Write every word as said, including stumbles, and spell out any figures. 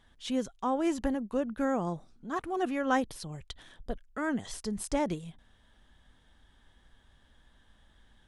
She has always been a good girl, not one of your light sort, but earnest and steady.